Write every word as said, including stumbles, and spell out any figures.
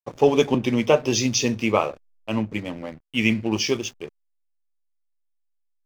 fou de continuïtat desincentivada en un primer moment i d'impulsió després.